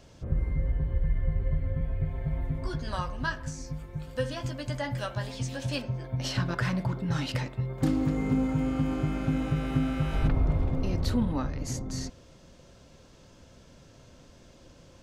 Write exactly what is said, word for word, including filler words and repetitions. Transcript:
Guten Morgen, Max. Bewerte bitte dein körperliches Befinden. Ich habe keine guten Neuigkeiten. Ihr Tumor ist